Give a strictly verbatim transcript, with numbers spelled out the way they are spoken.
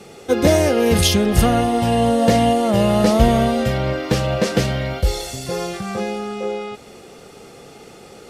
הדרך שלך